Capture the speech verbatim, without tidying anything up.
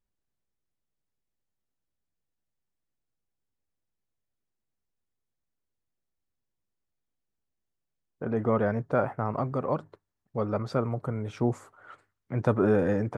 الإيجار يعني، أنت إحنا هنأجر أرض، ولا مثلا ممكن نشوف؟ أنت ب... أنت